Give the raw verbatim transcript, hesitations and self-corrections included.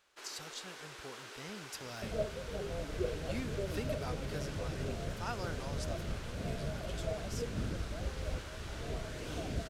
such an important thing to like you think about, because if like if I learned all this stuff about music, I just want to see